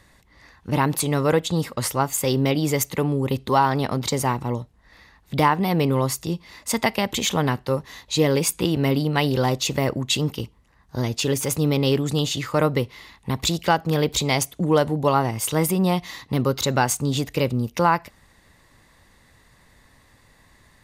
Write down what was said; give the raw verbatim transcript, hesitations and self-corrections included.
V rámci novoročních oslav se jmelí ze stromů rituálně odřezávalo. V dávné minulosti se také přišlo na to, že listy jmelí mají léčivé účinky. Léčily se s nimi nejrůznější choroby, například měly přinést úlevu bolavé slezině nebo třeba snížit krevní tlak